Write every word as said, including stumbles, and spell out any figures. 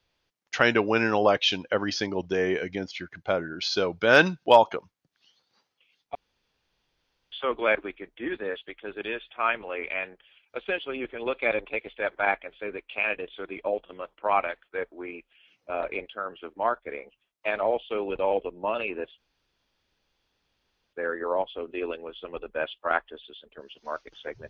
trying to win an election every single day against your competitors. So Ben, welcome. So glad we could do this because it is timely, and essentially you can look at it and take a step back and say that candidates are the ultimate product that we, uh, in terms of marketing, and also with all the money that's there, you're also dealing with some of the best practices in terms of market segmentation.